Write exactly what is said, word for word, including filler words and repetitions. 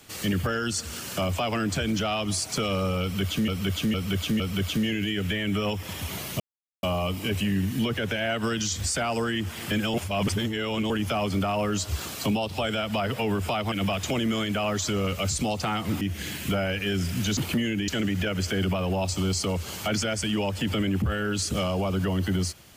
In your prayers, uh, five hundred ten jobs to the, commu- the, commu- the, commu- the community of Danville. Uh, if you look at the average salary in Illinois, forty thousand dollars, so multiply that by over five hundred, about twenty million dollars to a, a small town that is just community going to be devastated by the loss of this. So I just ask that you all keep them in your prayers uh, while they're going through this.